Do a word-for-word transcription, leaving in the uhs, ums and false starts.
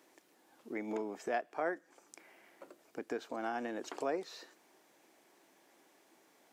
remove that part, put this one on in its place.